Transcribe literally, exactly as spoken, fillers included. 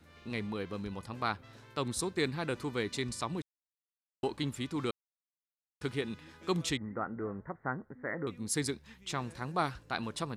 ngày mười và mười một tháng ba. Tổng số tiền hai đợt thu về trên sáu mươi bộ kinh phí thu được. Thực hiện công trình đoạn đường thắp sáng sẽ được xây dựng trong tháng ba tại một trăm phần trăm